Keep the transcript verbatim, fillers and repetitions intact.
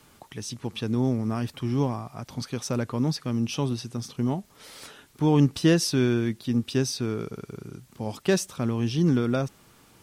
classique pour piano, on arrive toujours à, à transcrire ça à l'accordéon. C'est quand même une chance de cet instrument. Pour une pièce euh, qui est une pièce euh, pour orchestre à l'origine, le, là,